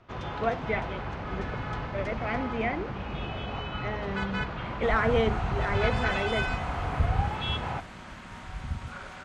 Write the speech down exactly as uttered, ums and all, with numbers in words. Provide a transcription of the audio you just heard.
وقت يعني ذكريات عندي يعني الأعياد الأعياد مع العيلة.